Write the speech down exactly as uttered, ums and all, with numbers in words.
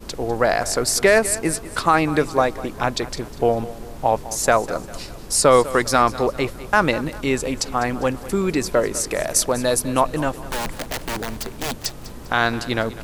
or rare. So scarce is kind of like the adjective form of seldom. So, for example, a famine is a time when food is very scarce, when there's not enough food for everyone to eat. And, you know,